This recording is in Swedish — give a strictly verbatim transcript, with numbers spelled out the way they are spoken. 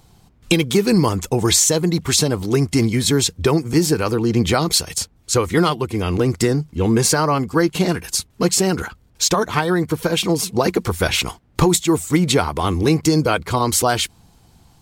In a given month, over seventy percent of LinkedIn users don't visit other leading job sites. So if you're not looking on LinkedIn, you'll miss out on great candidates like Sandra. Start hiring professionals like a professional. Post your free job on linkedin dot com slash